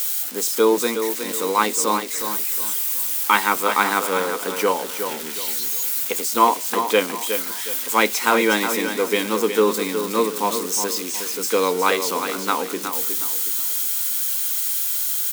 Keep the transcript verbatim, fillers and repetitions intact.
this building, if the light's on, I have a, I have a, a job. If it's not, I don't. If I tell you anything, there'll be another building in another part of the city that's got a light on, and that will be that.